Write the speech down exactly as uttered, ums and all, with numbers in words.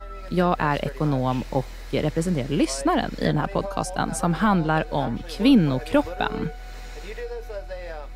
Jag är ekonom och representerar lyssnaren i den här podcasten som handlar om kvinnokroppen.